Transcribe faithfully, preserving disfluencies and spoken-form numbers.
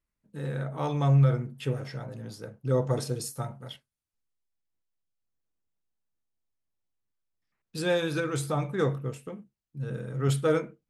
E, Almanlarınki var şu an elimizde. Leopard serisi tanklar. Bizim elimizde Rus tankı yok dostum. E, Rusların